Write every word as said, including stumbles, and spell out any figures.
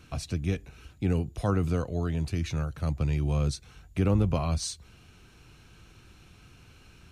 us to get, you know, part of their orientation in our company was get on the bus,